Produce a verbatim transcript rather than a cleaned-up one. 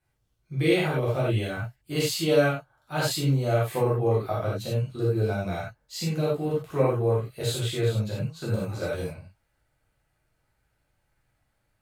बे हाबाफारिया Asia अशिनिया floorball आफादजों लोगो नांना सिंगापुर फ्ल'रबल एस'सिएशनजों जोनोम जादों।